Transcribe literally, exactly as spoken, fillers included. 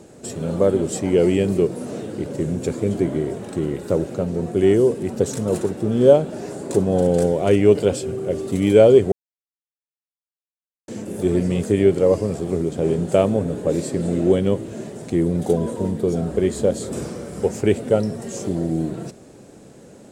Sin embargo, sigue habiendo este, mucha gente que, que está buscando empleo. Esta es una oportunidad, como hay otras actividades. Desde el Ministerio de Trabajo nosotros los alentamos, nos parece muy bueno que un conjunto de empresas ofrezcan su